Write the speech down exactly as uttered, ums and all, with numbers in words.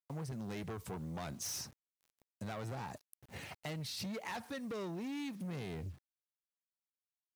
mom was in labor for months. And that was that. And she effing believed me.